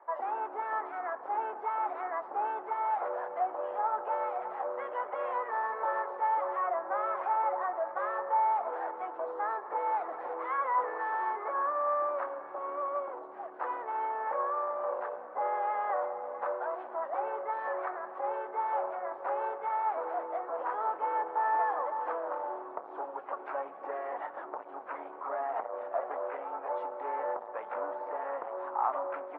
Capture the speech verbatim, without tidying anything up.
I don't think you